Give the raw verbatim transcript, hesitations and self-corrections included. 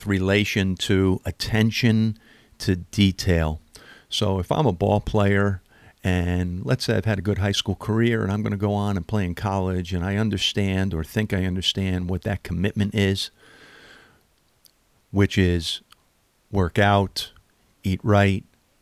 relation to attention to detail. So if I'm a ball player and let's say I've had a good high school career and I'm going to go on and play in college, and I understand or think I understand what that commitment is, which is work out, eat right,